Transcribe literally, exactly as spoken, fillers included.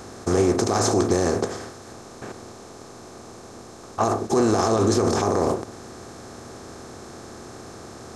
ميت تطلع اسمه التهاب. كل عضله جسمك بتتحرك.